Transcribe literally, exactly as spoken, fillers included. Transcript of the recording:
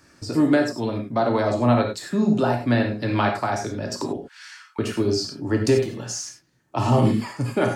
So through med school, and by the way, I was one out of two black men in my class in med school, which was ridiculous. Um,